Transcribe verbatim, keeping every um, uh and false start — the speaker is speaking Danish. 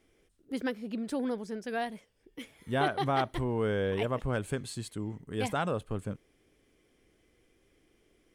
Hvis man kan give dem to hundrede procent, så gør jeg det. jeg, var på, øh, jeg var på halvfems sidste uge. Jeg ja. startede også på halvfems.